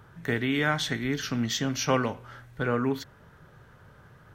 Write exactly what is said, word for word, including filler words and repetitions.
Quería seguir su misión solo, pero Lucifer